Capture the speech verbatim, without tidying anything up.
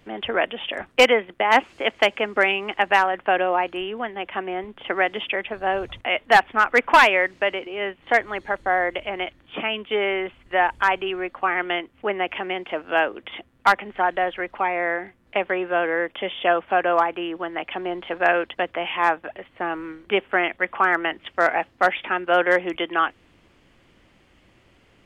and to register. It is best if they can bring a valid photo I D when they come in to register to vote. It, that's not required, but it is certainly preferred, and it changes the I D requirement when they come in to vote. Arkansas does require every voter to show photo I D when they come in to vote, but they have some different requirements for a first-time voter who did not